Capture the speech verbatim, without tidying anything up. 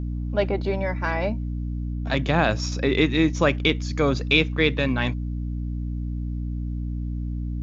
Like a junior high? I guess. It, it's like, it goes eighth grade, then ninth